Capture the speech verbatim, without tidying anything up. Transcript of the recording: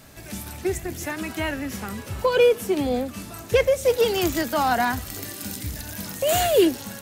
Πίστεψα, με κέρδισαν. Κορίτσι μου, γιατί συγκινείσαι τώρα? Τι?